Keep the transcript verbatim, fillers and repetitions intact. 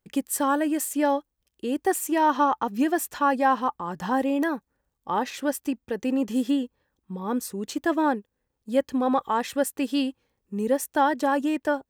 चिकित्सालयस्य एतस्याः अव्यवस्थायाः आधारेण आश्वस्तिप्रतिनिधिः मां सूचितवान् यत् मम आश्वस्तिः निरस्ता जायेत।